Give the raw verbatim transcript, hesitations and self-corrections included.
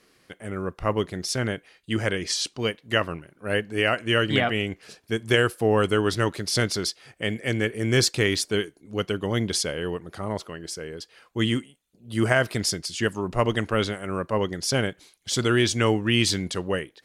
and a Republican Senate, you had a split government, right? The the argument yep. being that therefore there was no consensus, and and that in this case, the what they're going to say, or what McConnell's going to say is, well, you you have consensus. You have a Republican president and a Republican Senate, so there is no reason to wait.